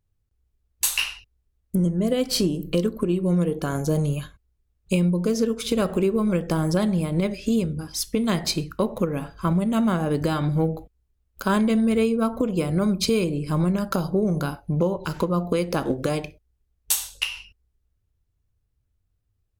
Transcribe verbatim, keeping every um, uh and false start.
Nimere ki erikuriibwa omuri Tanzania? Emboga ezirikukira kuriibwa omuri Tanzania n'ebihimba, spinach, okra hamwe n'amababi ga muhogo. Kandi emmere ei bakurya n'omuceeri hamwe n'akahunga bo ako bakweta ugali.